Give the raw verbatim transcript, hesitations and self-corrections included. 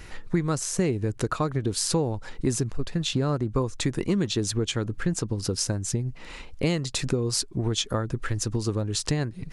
We must say that the cognitive soul is in potentiality both to the images which are the principles of sensing, and to those which are the principles of understanding.